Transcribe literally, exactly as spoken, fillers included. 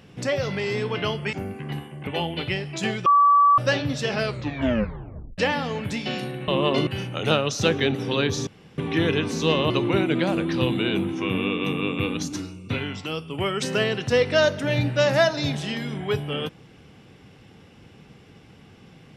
Tell me what don't be. You wanna get to the things you have to know. Down deep. Uh, now second place. Get it, son. The winner gotta come in first. There's nothing worse than to take a drink that leaves you with a